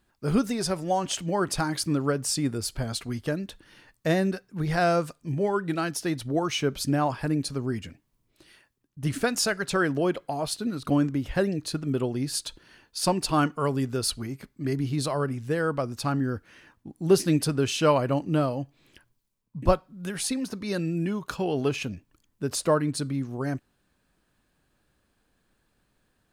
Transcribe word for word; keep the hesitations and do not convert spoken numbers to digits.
The Houthis have launched more attacks in the Red Sea this past weekend, and we have more United States warships now heading to the region. Defense Secretary Lloyd Austin is going to be heading to the Middle East sometime early this week. Maybe he's already there by the time you're listening to this show. I don't know. But there seems to be a new coalition that's starting to be ramped.